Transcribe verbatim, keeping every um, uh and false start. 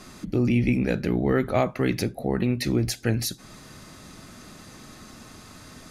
believing that their work operates according to its principles.